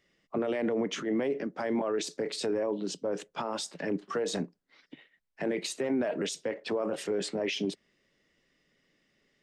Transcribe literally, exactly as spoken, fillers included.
on the land on which we meet, and pay my respects to the elders both past and present, and extend that respect to other First Nations